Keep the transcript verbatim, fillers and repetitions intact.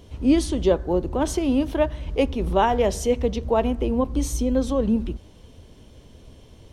Isso, de acordo com a CEINFRA, equivale a cerca de quarenta e uma piscinas olímpicas.